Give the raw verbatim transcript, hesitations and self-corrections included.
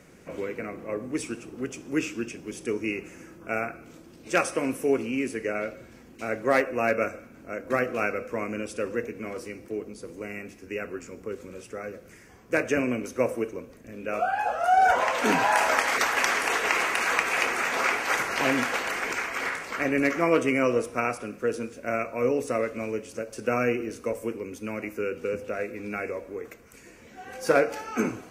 Week, and I, I wish, Richard, wish, wish Richard was still here. Uh, just on forty years ago, a great Labor, uh, great Labor Prime Minister recognised the importance of land to the Aboriginal people in Australia. That gentleman was Gough Whitlam, and, uh, and, and in acknowledging elders past and present, uh, I also acknowledge that today is Gough Whitlam's ninety-third birthday in NAIDOC week. So.